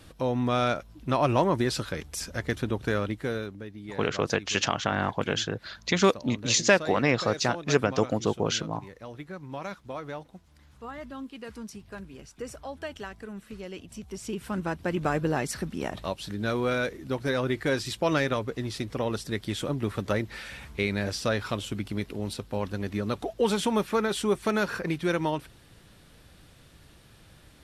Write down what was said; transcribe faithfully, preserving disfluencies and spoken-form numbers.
om uh, na 'n lang afwesigheid, ek het vir dokter Elrike by die 或者说在职场上呀，或者是听说你你是在国内和加日本都工作过是吗？ Elrike, môre, baie welkom. Baie dankie dat ons hier kan wees. Dis altyd lekker om vir julle ietsie te sê van wat by die Bybelhuis gebeur. Absoluut. Nou uh, dokter Elrike is die spanleier daar in die sentrale streek hier so in Bloemfontein en uh, sy gaan so 'n bietjie met ons 'n paar dinge deel. Nou ons is sommer vinnig so vinnig in die tweede maand